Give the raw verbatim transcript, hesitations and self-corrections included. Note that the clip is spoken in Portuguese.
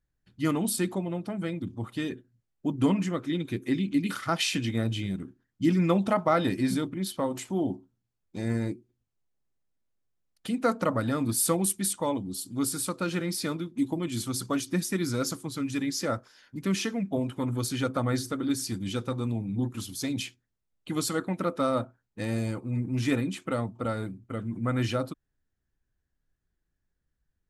E eu não sei como não estão vendo, porque o dono de uma clínica, ele, ele racha de ganhar dinheiro. E ele não trabalha, esse é o principal. Tipo, é, quem está trabalhando são os psicólogos. Você só está gerenciando, e como eu disse, você pode terceirizar essa função de gerenciar. Então chega um ponto, quando você já está mais estabelecido, já está dando um lucro suficiente, que você vai contratar é, um, um gerente para para manejar